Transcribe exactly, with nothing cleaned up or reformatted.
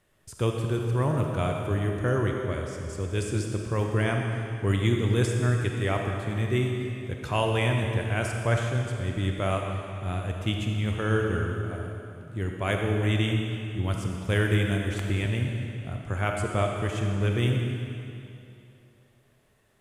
Let's go to the throne of God for your prayer requests. And so this is the program where you, the listener, get the opportunity to call in and to ask questions, maybe about uh, a teaching you heard or uh, your Bible reading. You want some clarity and understanding, uh, perhaps about Christian living.